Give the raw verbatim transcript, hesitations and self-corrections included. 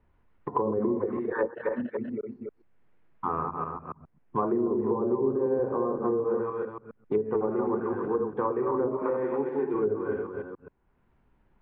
Comedy हाँ हाँ Hollywood Bollywood और ये टॉलीवुड टॉलीवुड अपने रूट से जुड़े हुए हैं।